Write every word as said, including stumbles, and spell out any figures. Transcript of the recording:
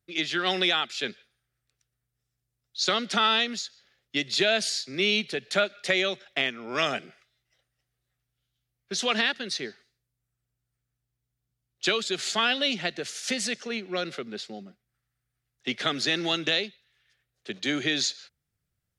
is your only option. Sometimes you just need to tuck tail and run. This is what happens here. Joseph finally had to physically run from this woman. He comes in one day to do his